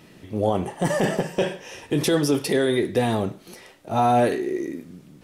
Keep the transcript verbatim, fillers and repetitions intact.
one in terms of tearing it down. Uh,